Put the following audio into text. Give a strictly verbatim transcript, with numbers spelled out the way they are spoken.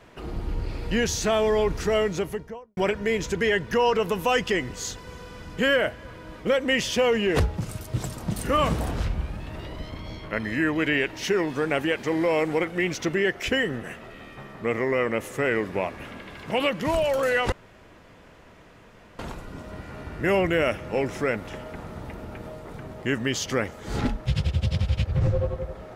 You sour old crones have forgotten what it means to be a god of the Vikings. Here, let me show you. And you idiot children have yet to learn what it means to be a king, let alone a failed one. For the glory of... Mjolnir, old friend. Give me strength.